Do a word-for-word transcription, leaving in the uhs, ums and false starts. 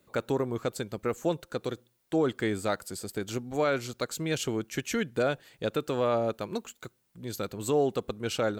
которым их оценить. Например, фонд, который только из акций состоит. Же бывает же так смешивают чуть-чуть, да, и от этого там, ну, как, не знаю, там золото подмешали,